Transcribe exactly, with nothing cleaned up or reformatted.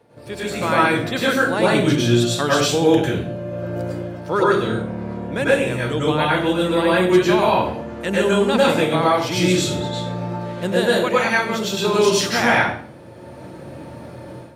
fifty-five different languages are spoken. Further, many have no Bible in their language at all, and know nothing about Jesus. And then what happens to those trapped?